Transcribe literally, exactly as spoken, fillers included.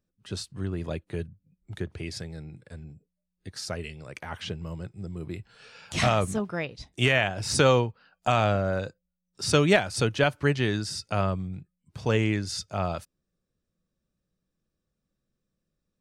just really like good good pacing and and exciting like action moment in the movie. Yeah, um, so great. Yeah. So uh, so yeah. So Jeff Bridges um, plays uh,